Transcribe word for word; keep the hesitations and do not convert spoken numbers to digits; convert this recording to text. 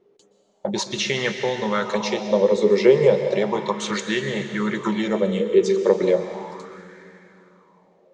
Обеспечение полного и окончательного разоружения требует обсуждения и урегулирования этих проблем.